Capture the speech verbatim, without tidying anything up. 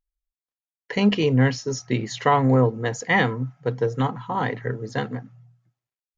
Pinky nurses the strong-willed Miss M, but does not hide her resentment.